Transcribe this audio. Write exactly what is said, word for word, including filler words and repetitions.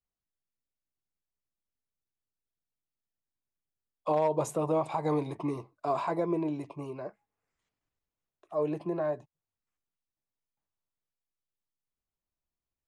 اه بستخدمها في حاجة من الاتنين، او حاجة من الاتنين ها؟ او الاتنين عادي.